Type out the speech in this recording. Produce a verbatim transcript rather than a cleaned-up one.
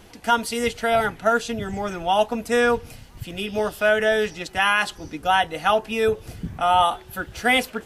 to come see this trailer in person, you're more than welcome to. If you need more photos, just ask. We'll be glad to help you. Uh, for transportation,